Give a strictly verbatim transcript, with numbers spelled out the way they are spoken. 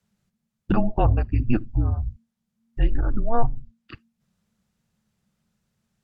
không còn là cái việc, ờ, đấy nữa, đúng không?